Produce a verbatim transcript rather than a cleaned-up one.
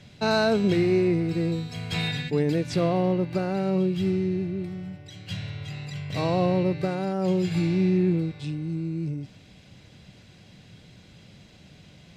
I've made it when it's all about you, all about you, Jesus.